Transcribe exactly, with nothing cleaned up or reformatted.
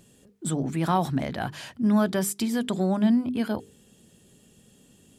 So wie Rauchmelder, nur dass diese Drohnen ihre